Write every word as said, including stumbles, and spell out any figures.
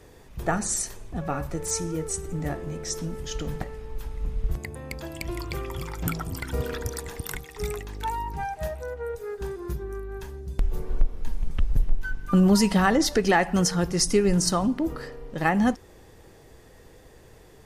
Das erwartet Sie jetzt in der nächsten Stunde. Und musikalisch begleiten uns heute Styrian Songbook, Reinhard